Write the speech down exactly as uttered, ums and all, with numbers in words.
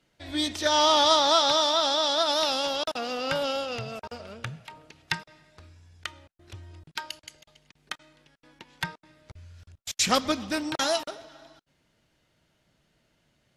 विचार शब्द न